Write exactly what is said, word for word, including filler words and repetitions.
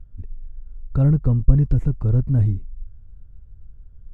कारण कंपनी तसं करत नाही.